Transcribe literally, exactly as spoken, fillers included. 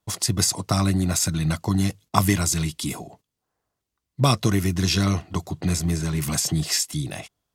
Ovci bez otálení nasedli na koně a vyrazili k jihu. Báthory vydržel, dokud nezmizeli v lesních stínech.